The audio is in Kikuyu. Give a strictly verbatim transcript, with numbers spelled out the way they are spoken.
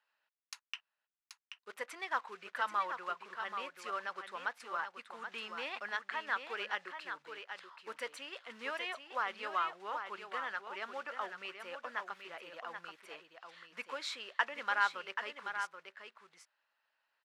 Utatine gakundi kama maundu gakuruhanitio na gutua matua ikundi-ini ona kana kuri andu kiumbe. Uteti ni uri wario waguo kuringana na kuria mundu aumite ona kabira iria aumite. Thikũ ici andu ni marathondeka ikundi